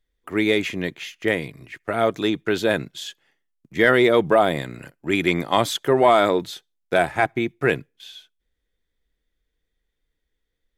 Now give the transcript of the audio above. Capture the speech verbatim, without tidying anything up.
Creation Exchange proudly presents Jerry O'Brien reading Oscar Wilde's The Happy Prince.